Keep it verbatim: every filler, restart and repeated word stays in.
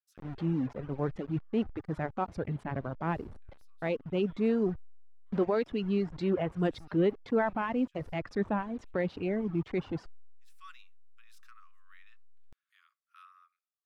and deeds and the words that we think, because our thoughts are inside of our bodies, right? They do, the words we use do as much good to our bodies as exercise, fresh air, nutritious